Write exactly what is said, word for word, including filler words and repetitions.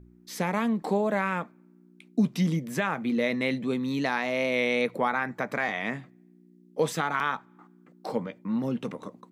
sarà ancora utilizzabile nel duemilaquarantatré? O sarà, come molto